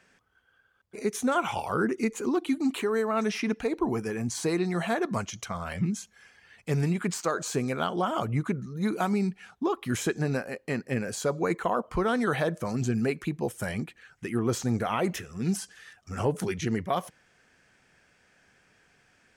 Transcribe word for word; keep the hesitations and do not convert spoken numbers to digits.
It's not hard. It's look, you can carry around a sheet of paper with it and say it in your head a bunch of times. And then you could start singing it out loud. You could, you, I mean, look, you're sitting in a, in, in a subway car, put on your headphones and make people think that you're listening to iTunes. I mean, hopefully Jimmy Buffett.